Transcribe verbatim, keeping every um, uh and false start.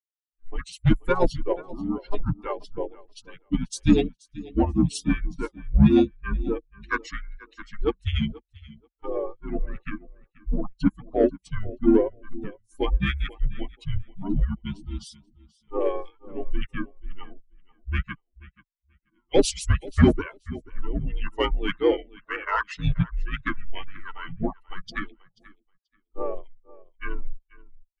Might just be a thousand dollars or a hundred thousand dollar mistake, but it's still one of those things that will end up catching catching up to you. Uh, it'll make it more difficult to go out and get funding if you want to grow your business. Uh, it'll make it, you know, make it, make it, also just make it feel bad, feel bad, you know, when you finally go, like, I actually didn't make any money and I worked my tail, my tail. Uh, and, and